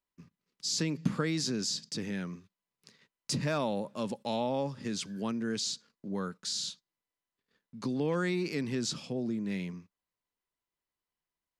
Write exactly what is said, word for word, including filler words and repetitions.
Sing praises to him. Tell of all his wondrous works. Glory in his holy name.